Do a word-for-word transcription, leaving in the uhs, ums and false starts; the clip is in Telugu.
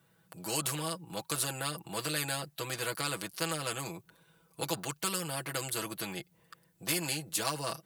గోధుమ, మొక్కజొన్న మొదలైన తొమ్మిది రకాల విత్తనాలను ఒక బుట్టలో నాటడం జరుగుతుంది. దీన్ని జావా